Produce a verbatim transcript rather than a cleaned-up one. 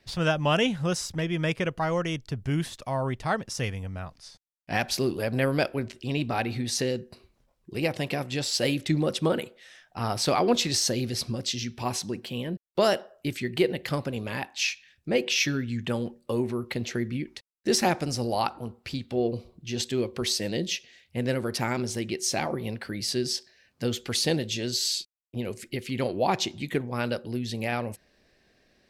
some of that money, let's maybe make it a priority to boost our retirement saving amounts. Absolutely. I've never met with anybody who said, Lee, I think I've just saved too much money. Uh, so I want you to save as much as you possibly can. But if you're getting a company match, make sure you don't over contribute. This happens a lot when people just do a percentage. And then over time, as they get salary increases, those percentages, you know, if, if you don't watch it, you could wind up losing out on